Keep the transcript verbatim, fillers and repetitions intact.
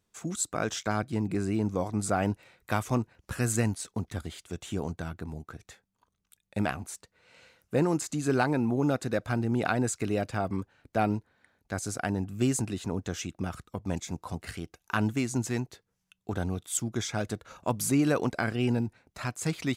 Fußballstadien gesehen worden sein, gar von Präsenzunterricht wird hier und da gemunkelt. Im Ernst, wenn uns diese langen Monate der Pandemie eines gelehrt haben, dann, dass es einen wesentlichen Unterschied macht, ob Menschen konkret anwesend sind oder nur zugeschaltet, ob Seele und Arenen tatsächlich